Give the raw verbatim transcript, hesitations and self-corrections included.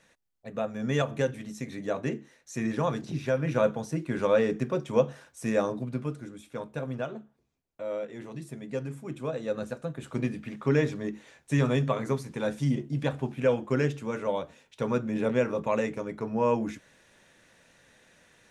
Et bah, mes meilleurs gars du lycée que j'ai gardé, c'est des gens avec qui jamais j'aurais pensé que j'aurais été pote, tu vois. C'est un groupe de potes que je me suis fait en terminale. Euh, et aujourd'hui, c'est mes gars de fou, et tu vois, et il y en a certains que je connais depuis le collège, mais tu sais, il y en a une par exemple, c'était la fille hyper populaire au collège, tu vois, genre, j'étais en mode, mais jamais elle va parler avec un mec comme moi, ou je